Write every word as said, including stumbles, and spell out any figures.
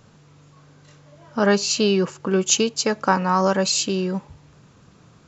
россию включите канал россию